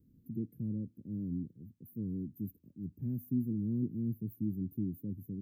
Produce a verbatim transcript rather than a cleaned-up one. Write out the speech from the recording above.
to get caught up um, for just the past season one and for season two. So like you said,